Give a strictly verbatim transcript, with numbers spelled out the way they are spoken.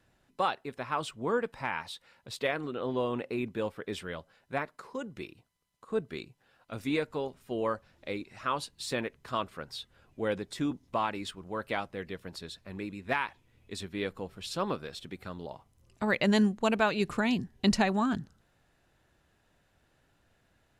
But if the House were to pass a standalone aid bill for Israel, that could be, could be a vehicle for a House-Senate conference where the two bodies would work out their differences, and maybe that is a vehicle for some of this to become law. All right, and then what about Ukraine and Taiwan?